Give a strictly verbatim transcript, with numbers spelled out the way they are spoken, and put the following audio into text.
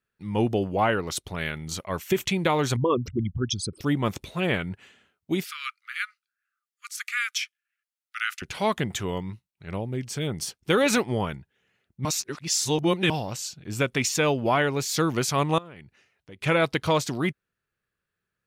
mobile wireless plans are fifteen dollars a month when you purchase a three-month plan, we thought, man, what's the catch? But after talking to them, it all made sense. There isn't one. Is that they sell wireless service online. They cut out the cost of retail.